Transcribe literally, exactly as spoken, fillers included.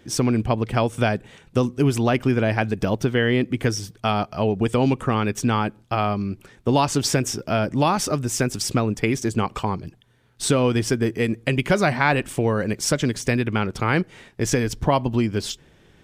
someone in public health that the, it was likely that I had the Delta variant because uh, oh, with Omicron, it's not um, the loss of sense, uh, loss of the sense of smell and taste is not common. So they said that, and, and because I had it for an, such an extended amount of time, they said it's probably this